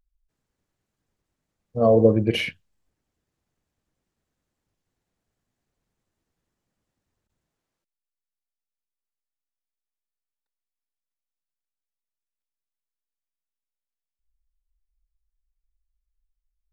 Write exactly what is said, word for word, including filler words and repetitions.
Ha, olabilir.